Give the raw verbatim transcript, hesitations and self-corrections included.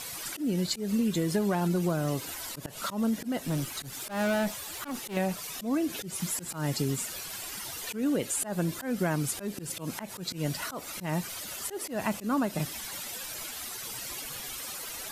community of leaders around the world with a common commitment to fairer, healthier, more inclusive societies. Through its seven programs focused on equity and healthcare, socioeconomic